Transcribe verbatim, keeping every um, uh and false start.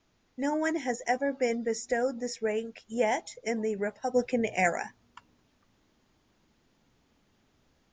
No one has ever been bestowed this rank yet in the Republican era.